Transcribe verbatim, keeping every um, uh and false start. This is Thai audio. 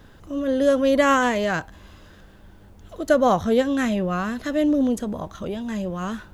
ก็มันเลือกไม่ได้อ่ะกูจะบอกเขายังไงวะถ้าเป็นมึงมึงจะบอกเขายังไงวะ